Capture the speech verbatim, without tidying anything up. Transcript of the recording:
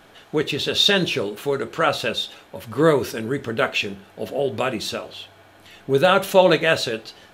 which is essential for the process of growth and reproduction of all body cells. Without folic acid,